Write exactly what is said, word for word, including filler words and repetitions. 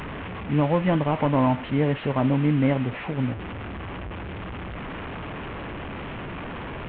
Il en reviendra pendant l'Empire et sera nommé maire de Fourneau.